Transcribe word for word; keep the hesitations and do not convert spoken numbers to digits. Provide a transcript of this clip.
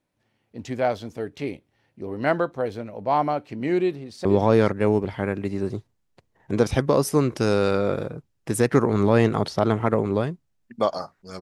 In two thousand thirteen, you'll remember President Obama commuted his وغير جو بالحاجة الجديدة دي. انت بتحب اصلا ت... تذاكر اونلاين او تتعلم حاجة اونلاين؟ لا